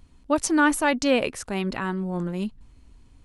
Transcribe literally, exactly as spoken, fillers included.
"What a nice idea!" exclaimed Anne warmly.